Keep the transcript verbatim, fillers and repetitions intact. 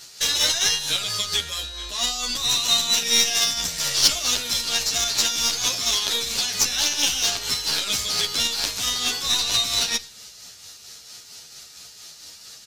गणपति बप्पा मोरया शोर मचा चारों ओर मचा गणपति बप्पा मोरया।